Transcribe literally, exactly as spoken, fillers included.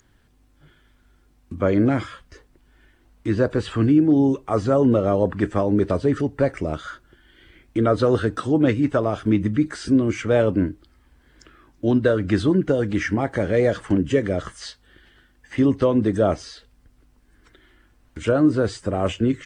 Bei Nacht ist etwas von Himmel a Selner herabgefallen mit a so viel Päcklach, in a solche krumme Hitterlach mit Wichsen und Schwerden, und der gesunder Geschmack a Reach von Jägerts füllt an die Gass. Žense Straschnik